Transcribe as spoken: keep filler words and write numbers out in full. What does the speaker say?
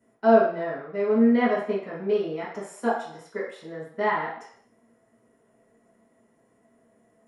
Oh, no, they will never think of me after such a description as that."